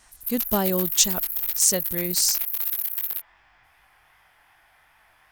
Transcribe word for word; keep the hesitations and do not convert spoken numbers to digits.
"Goodbye, old chap," said Bruce.